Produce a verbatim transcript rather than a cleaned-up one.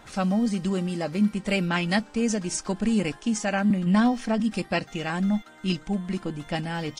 Famosi duemilaventitré, ma in attesa di scoprire chi saranno i naufraghi che partiranno, il pubblico di Canale